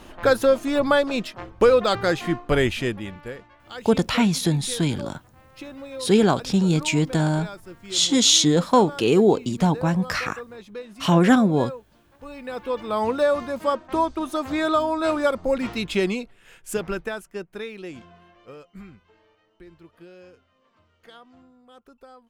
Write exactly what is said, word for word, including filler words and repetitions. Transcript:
ca să fie mai mici. Păi eu dacă aș fi președinte... 过得太顺遂了，所以老天爷觉得是时候给我一道关卡，好让我 pâinea tot la un leu, de fapt totul să fie la un leu, iar politicienii să plătească trei lei. Pentru că cam atâta